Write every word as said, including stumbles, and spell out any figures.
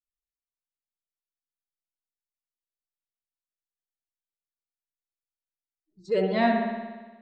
Génial.